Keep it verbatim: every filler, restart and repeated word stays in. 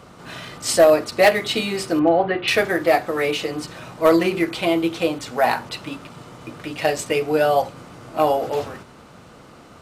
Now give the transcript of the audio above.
So it's better to use the molded sugar decorations or leave your candy canes wrapped be, because they will, oh, over